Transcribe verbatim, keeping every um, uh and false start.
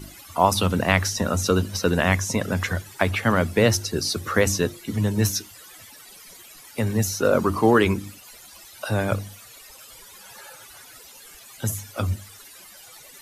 also have an accent, a southern, southern accent, and I try, I try my best to suppress it. Even in this, in this uh, recording, uh, a, a,